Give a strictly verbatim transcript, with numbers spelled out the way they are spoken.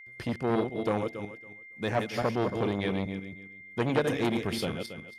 people don't, they have trouble putting in, they can get to eighty percent.